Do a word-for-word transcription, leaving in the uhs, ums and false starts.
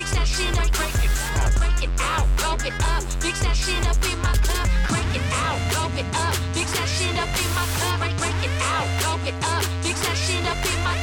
Mix that shit up, break it, break it out, blow it up. Mix that shit up in my cup, break it out, blow it up. Mix that shit up in my cup, break, break it out, blow it up. Mix that shit up in my